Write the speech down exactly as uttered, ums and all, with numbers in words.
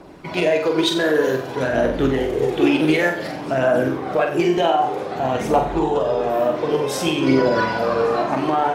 Deputy High Commissioner uh, to the to India, uh, Puan Hilda uh, selaku uh, pengurusi uh, A M A